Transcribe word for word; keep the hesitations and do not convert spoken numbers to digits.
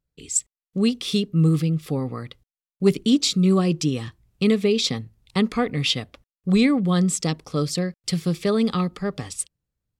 we keep moving forward. With each new idea, innovation, and partnership, we're one step closer to fulfilling our purpose